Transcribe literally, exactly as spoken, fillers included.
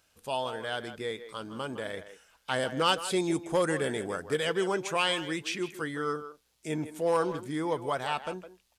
fallen at Abbey Gate on Monday. I have not seen you quoted anywhere. Did everyone try and reach you for your informed view of what happened?